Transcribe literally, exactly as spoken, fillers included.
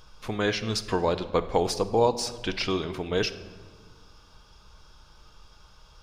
Information is provided by poster boards, digital information